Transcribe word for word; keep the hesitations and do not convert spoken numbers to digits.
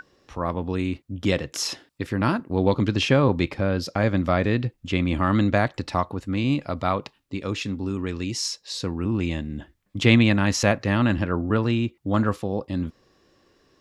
probably get it. If you're not, well, welcome to the show, because I have invited Jamie Harmon back to talk with me about the Ocean Blue release, Cerulean. Jamie and I sat down and had a really wonderful and